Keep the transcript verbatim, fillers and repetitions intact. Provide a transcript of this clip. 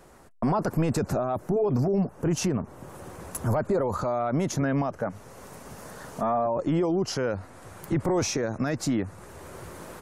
Маток метит по двум причинам. Во-первых, меченая матка, ее лучше и проще найти